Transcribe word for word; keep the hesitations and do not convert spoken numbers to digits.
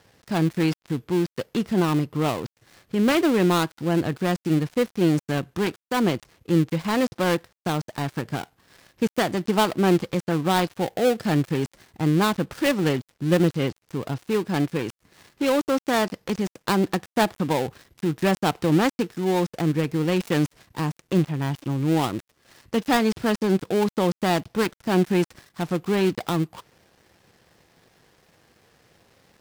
countries to boost economic growth. He made the remarks when addressing the fifteenth BRICS Summit in Johannesburg, South Africa. He said that development is a right for all countries and not a privilege limited to a few countries. He also said it is unacceptable to dress up domestic rules and regulations as international norms. The Chinese president also said BRICS countries have agreed on